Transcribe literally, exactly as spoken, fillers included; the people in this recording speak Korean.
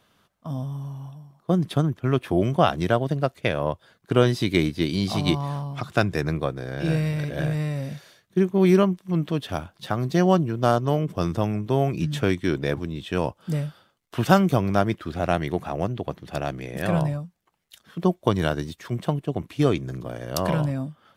어. 그건 저는 별로 좋은 거 아니라고 생각해요. 그런 식의 이제 인식이 아. 확산되는 거는. 예. 예. 예. 그리고 이런 부분도 자 장제원, 윤한홍, 권성동, 음. 이철규 네 분이죠. 네. 부산, 경남이 두 사람이고 강원도가 두 사람이에요. 그러네요. 수도권이라든지 충청 쪽은 비어 있는 거예요. 그러네요.